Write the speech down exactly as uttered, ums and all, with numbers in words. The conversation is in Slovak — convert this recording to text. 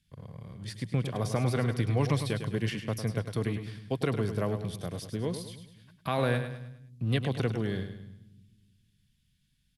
vyskytnúť, ale samozrejme tých možností, ako vyriešiť pacienta, ktorý potrebuje zdravotnú starostlivosť, ale nepotrebuje